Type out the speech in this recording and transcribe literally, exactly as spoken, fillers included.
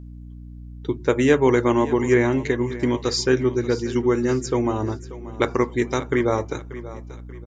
Tuttavia volevano abolire anche l'ultimo tassello della disuguaglianza umana: la proprietà privata.